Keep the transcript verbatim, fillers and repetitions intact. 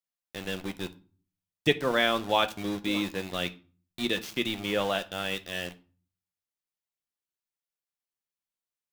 and then we just stick around, watch movies, and like eat a shitty meal at night, and